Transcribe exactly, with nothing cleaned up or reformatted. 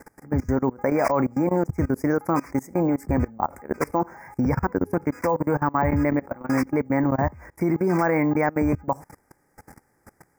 जरूर बताइए। और ये न्यूज़ थी दूसरी। दोस्तों हम तीसरी न्यूज़ की बात करें दोस्तों, यहाँ पे दोस्तों टिकटॉक जो है हमारे इंडिया में परमानेंटली बैन हुआ है, फिर भी हमारे इंडिया में एक बहुत